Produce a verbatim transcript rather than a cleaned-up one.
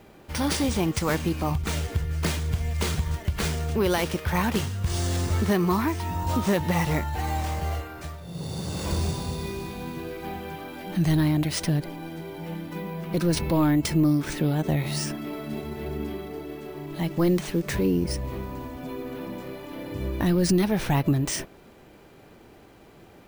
closely linked to our people. We like it crowdy. The more, the better. And then I understood. It was born to move through others, like wind through trees. I was never fragments.